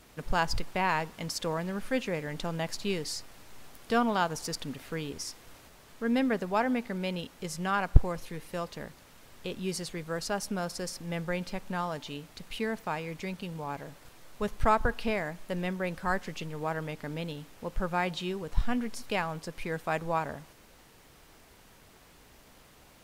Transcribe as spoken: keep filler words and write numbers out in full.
in a plastic bag and store in the refrigerator until next use. Don't allow the system to freeze. Remember, the WaterMaker Mini is not a pour-through filter. It uses reverse osmosis membrane technology to purify your drinking water. With proper care, the membrane cartridge in your WaterMaker Mini will provide you with hundreds of gallons of purified water.